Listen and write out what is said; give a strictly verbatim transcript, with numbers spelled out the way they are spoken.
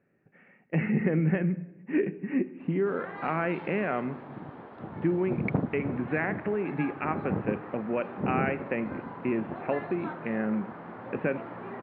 And then here I am doing exactly the opposite of what I think is healthy and essential.